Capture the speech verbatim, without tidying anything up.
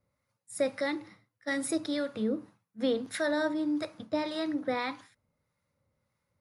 Second consecutive win following the Italian Grand